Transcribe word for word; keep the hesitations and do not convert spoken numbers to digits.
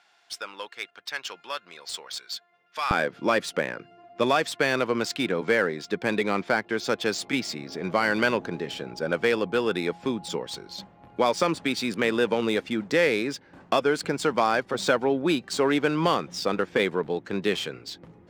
them locate potential blood meal sources. five. Lifespan. The lifespan of a mosquito varies depending on factors such as species, environmental conditions, and availability of food sources. While some species may live only a few days, others can survive for several weeks or even months under favorable conditions.